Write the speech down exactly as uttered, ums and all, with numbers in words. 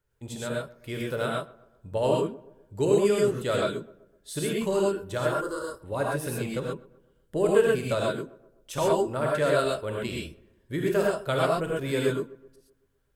కీర్తన, bowl, గోడియో నృత్యాలు, శ్రీఖోల్ జానపద వాద్య సంగీతం, పోటర్ గీతాలు, ఛౌ నాట్యాల వంటి వివిధ కళా ప్రక్రియలు